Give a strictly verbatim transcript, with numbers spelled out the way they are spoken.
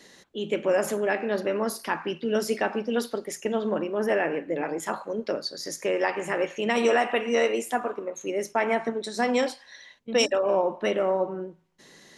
y te puedo asegurar que nos vemos capítulos y capítulos porque es que nos morimos de la, de la risa juntos. O sea, es que La que se avecina yo la he perdido de vista porque me fui de España hace muchos años, pero, pero